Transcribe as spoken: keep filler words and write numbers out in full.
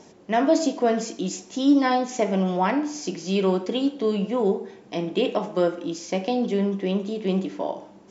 Number sequence is T nine seven one six zero three two U and date of birth is second June twenty twenty-four.